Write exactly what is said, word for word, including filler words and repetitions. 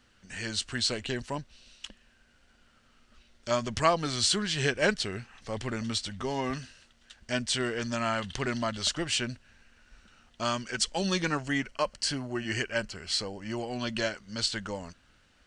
his preset came from. Uh, the problem is, as soon as you hit enter, if I put in Mister Gorn, enter, and then I put in my description, um, it's only going to read up to where you hit enter. So you will only get Mister Gorn.